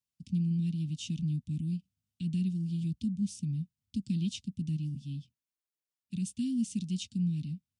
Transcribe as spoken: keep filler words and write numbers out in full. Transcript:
К нему Марья вечернюю порой одаривал ее то бусами, то колечко подарил ей. Растаяло сердечко Мари,